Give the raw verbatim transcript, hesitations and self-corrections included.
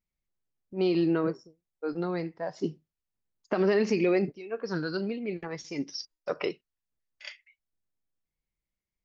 mil novecientos noventa, sí. Estamos en el siglo veintiuno, que son los dos mil, mil novecientos. Ok.